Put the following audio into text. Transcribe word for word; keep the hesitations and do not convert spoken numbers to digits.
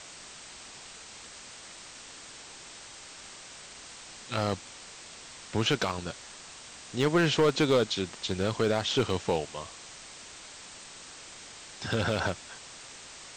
呃，不是刚的。你又不是说这个只只能回答是和否吗？呵呵呵。